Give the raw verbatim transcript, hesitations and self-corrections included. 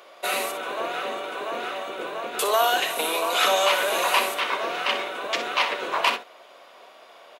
Flying high.